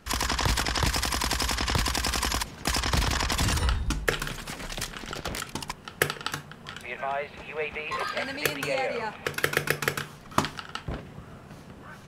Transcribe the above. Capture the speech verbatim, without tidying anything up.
Be advised, U A V is enemy in the area.